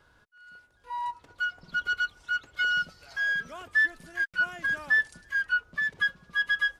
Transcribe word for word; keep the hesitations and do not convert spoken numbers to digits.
Gott schütze den Kaiser!